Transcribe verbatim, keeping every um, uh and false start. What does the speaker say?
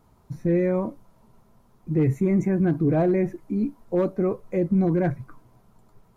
Museo de Ciencias Naturales y otro etnográfico.